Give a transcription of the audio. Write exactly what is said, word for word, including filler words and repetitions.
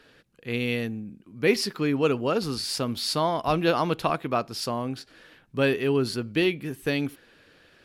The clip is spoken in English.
And basically what it was was some song. I'm, just, I'm going to talk about the songs, but it was a big thing.